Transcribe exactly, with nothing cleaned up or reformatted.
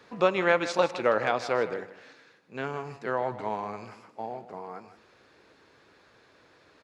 bunny rabbits left at our house, are there? No, they're all gone, all gone.